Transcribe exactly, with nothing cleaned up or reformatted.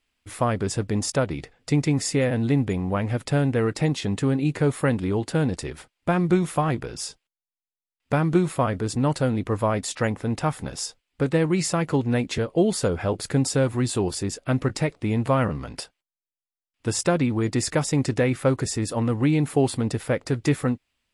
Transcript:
fibers have been studied, Tingting Xie and Linbing Wang have turned their attention to an eco-friendly alternative: bamboo fibers. Bamboo fibers not only provide strength and toughness, but their recycled nature also helps conserve resources and protect the environment. The study we're discussing today focuses on the reinforcement effect of different